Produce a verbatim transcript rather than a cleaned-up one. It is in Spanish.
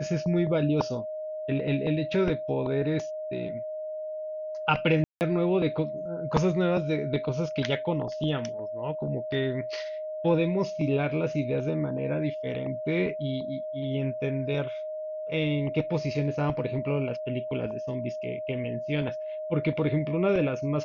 Eso es muy valioso. El, el, el hecho de poder este, aprender nuevo de co- cosas nuevas de, de cosas que ya conocíamos, ¿no? Como que podemos hilar las ideas de manera diferente y, y- y entender en qué posición estaban, por ejemplo, las películas de zombies que, que mencionas. Porque, por ejemplo, una de las más